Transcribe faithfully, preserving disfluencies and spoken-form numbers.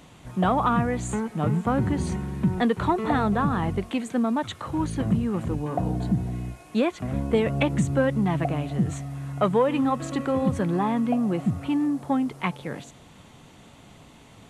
No iris, no focus, and a compound eye that gives them a much coarser view of the world. Yet they're expert navigators, avoiding obstacles and landing with pinpoint accuracy.